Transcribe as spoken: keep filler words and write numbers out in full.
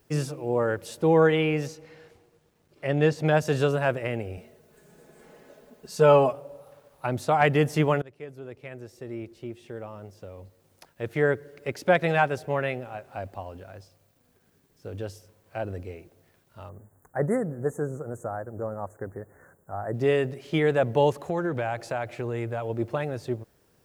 or stories, and this message doesn't have any. So I'm sorry, I did see one of the kids with a Kansas City Chiefs shirt on, so if you're expecting that this morning, I, I apologize. So just out of the gate. Um, I did, this is an aside, I'm going off script here. Uh, I did hear that both quarterbacks, actually, that will be playing the Super Bowl